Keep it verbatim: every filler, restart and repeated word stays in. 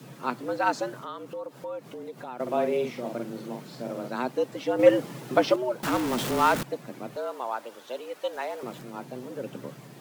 ات مز آسن عام طور پر تہندِ کارباری شعبن مز مختصر وضاحت شامل بشمول اہم مصنوعات خدمت مواد بصری تہٕ نین مصنوعاتن ہند رتبہ